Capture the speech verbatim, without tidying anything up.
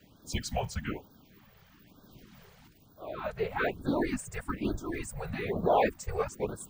six months ago. Uh, they had various different injuries when they arrived to us, but as